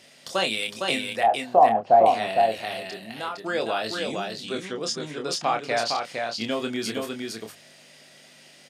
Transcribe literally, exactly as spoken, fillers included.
Playing, playing in that in song, that which I had, had, had not did realize, not realize you, you, if you're listening to this podcast, podcast, you know the music, you know the music of